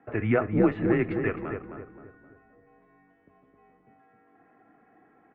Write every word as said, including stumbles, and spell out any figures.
Batería U S B externa.